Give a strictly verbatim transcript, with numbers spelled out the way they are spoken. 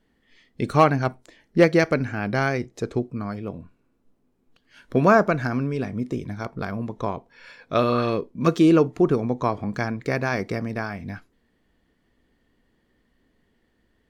อีกข้อนะครับแยกแยะปัญหาได้จะทุกข์น้อยลงผมว่าปัญหามันมีหลายมิตินะครับหลายองค์ประกอบเอ่อเมื่อกี้เราพูดถึงองค์ประกอบของการแก้ได้กับแก้ไม่ได้นะ